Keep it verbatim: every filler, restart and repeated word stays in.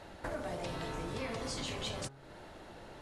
By the end of the year, this is your chance.